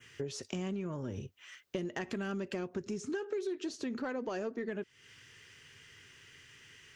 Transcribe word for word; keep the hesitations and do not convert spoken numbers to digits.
annually in economic output. These numbers are just incredible. I hope you're going to